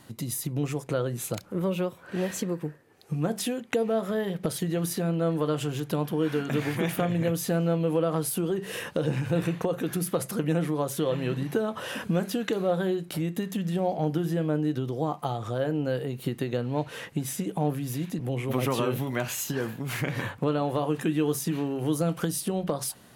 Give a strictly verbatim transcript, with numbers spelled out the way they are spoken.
Ici, bonjour Clarisse. Bonjour, merci beaucoup. Mathieu Cabaret, parce qu'il y a aussi un homme, voilà, j'étais entouré de, de beaucoup de femmes, il y a aussi un homme, voilà, rassuré, euh, quoique tout se passe très bien, je vous rassure, amis auditeurs. Mathieu Cabaret, qui est étudiant en deuxième année de droit à Rennes et qui est également ici en visite. Bonjour, Bonjour Mathieu. À vous, merci à vous. Voilà, on va recueillir aussi vos, vos impressions parce